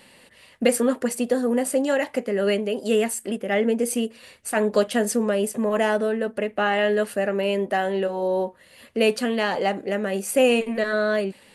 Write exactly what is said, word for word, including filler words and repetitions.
Ves unos puestitos de unas señoras que te lo venden y ellas literalmente sí sancochan su maíz morado, lo preparan, lo fermentan, lo, le echan la, la, la maicena,